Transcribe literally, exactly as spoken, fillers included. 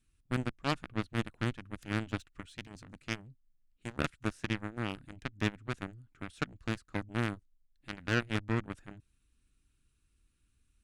When the prophet was made acquainted with the unjust proceedings of the king, he left the city Ramah and took David with him to a certain place called Nob, and there he abode with him.